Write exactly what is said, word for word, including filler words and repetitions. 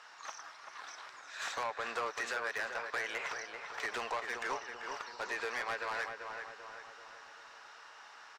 सो आपण जाऊ तिच्या घरी आता पहिले, तिथून कॉफी पिऊ, तिथून मी माझं माझं